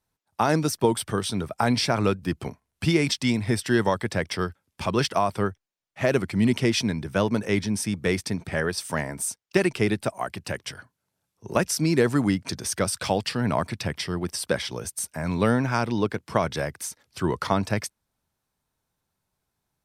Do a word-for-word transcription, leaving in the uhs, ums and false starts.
I'm the spokesperson of Anne-Charlotte Despont, P H D in History of Architecture, published author, head of a communication and development agency based in Paris, France, dedicated to architecture. Let's meet every week to discuss culture and architecture with specialists and learn how to look at projects through a context